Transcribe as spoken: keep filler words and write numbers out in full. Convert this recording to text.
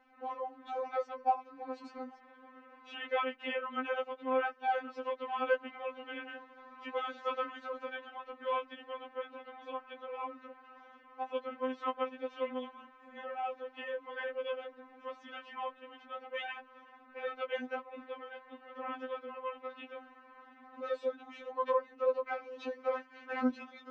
carichiere, nelle fatture interne, se fatto male, quindi molto bene. Ci pare sia stata lui, sono stati molto più alti di quando penso che non so dietro l'altro. Ha fatto il buonissimo partita solo, era un altro che magari poteva farsi al ginocchio, mi è giocato bene, è andata bene, appunto, non ha giocato una buona partita. Adesso è uscito un po' troppo, è entrato bene, c'è entrato